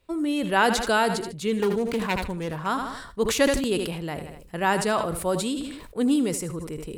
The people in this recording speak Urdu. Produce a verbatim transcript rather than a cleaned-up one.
میں راج کاج جن لوگوں کے ہاتھوں میں رہا وہ کشتریہ کہلائے، راجا اور فوجی انہی میں سے ہوتے تھے۔